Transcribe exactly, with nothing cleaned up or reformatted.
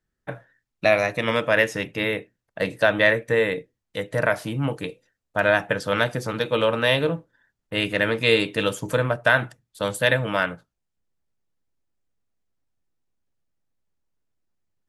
La verdad es que no me parece que hay que cambiar este, este racismo que para las personas que son de color negro, eh, créeme que, que lo sufren bastante, son seres humanos.